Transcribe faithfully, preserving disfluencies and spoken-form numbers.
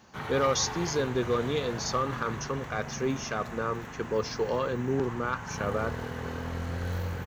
به راستی زندگانی انسان همچون قطره‌ای شبنم که با شعاع نور محو شود